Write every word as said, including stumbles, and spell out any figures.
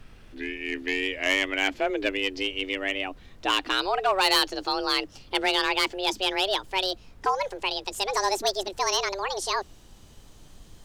D E V A M and F M and W D E V radio dot com. I want to go right out to the phone line and bring on our guy from E S P N Radio, Freddie Coleman from Freddie and Fitzsimmons, although this week he's been filling in on the morning show.